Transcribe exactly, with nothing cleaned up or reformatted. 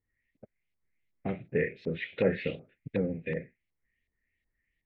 あって、そう、しっかりした。なので、